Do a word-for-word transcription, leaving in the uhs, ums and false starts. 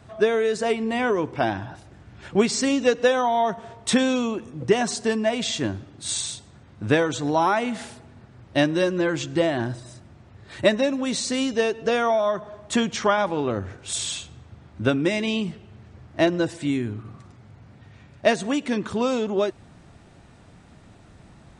there is a narrow path. We see that there are two destinations. There's life and then there's death. And then we see that there are two travelers, the many and the few. As we conclude what